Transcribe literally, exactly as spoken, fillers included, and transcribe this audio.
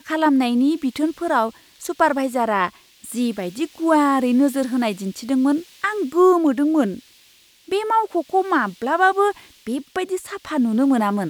खालामनायनि बिथोनफोराव सुपारभाइजारआ जि बायदि गुवारै नोजोर होनाय दिन्थिदोंमोन आं गोमोदोंमोन। बे मावख'खौ माब्लाबाबो बेबायदि साफा नुनो मोनामोन!